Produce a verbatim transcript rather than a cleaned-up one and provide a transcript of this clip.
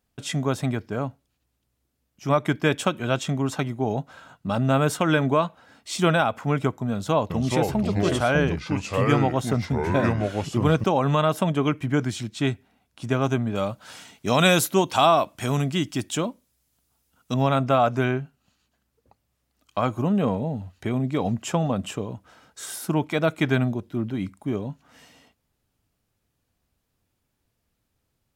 친구가 생겼대요. 중학교 때 첫 여자친구를 사귀고 만남의 설렘과 실연의 아픔을 겪으면서 동시에 성적도 잘 비벼 먹었었는데 이번에 또 얼마나 성적을 비벼 드실지 기대가 됩니다. 연애에서도 다 배우는 게 있겠죠? 응원한다 아들. 아 그럼요. 배우는 게 엄청 많죠. 스스로 깨닫게 되는 것들도 있고요.